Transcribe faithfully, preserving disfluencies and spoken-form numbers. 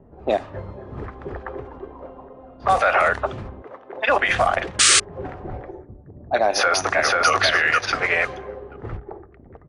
Yeah. It's not that hard. It'll be fine. I got it. Says the guy with no experience in the game.